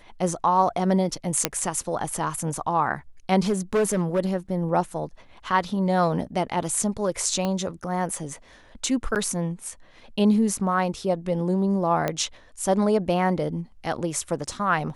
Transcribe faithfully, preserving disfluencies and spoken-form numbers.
as all eminent and successful assassins are, and his bosom would have been ruffled had he known that at a simple exchange of glances, two persons, in whose mind he had been looming large, suddenly abandoned, at least for the time,